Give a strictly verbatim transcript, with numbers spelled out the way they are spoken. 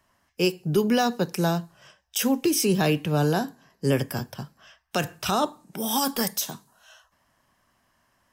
एक दुबला पतला छोटी सी हाइट वाला लड़का था, पर था बहुत अच्छा।